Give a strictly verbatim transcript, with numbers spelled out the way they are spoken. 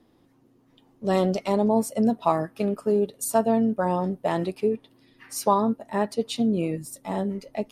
Land animals in the park include southern brown bandicoot, swamp Attichan ewes, and a